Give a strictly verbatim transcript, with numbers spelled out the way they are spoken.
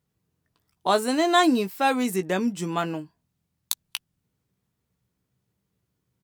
Ɔze ne n'ahemfa redzi dɛm dwuma no.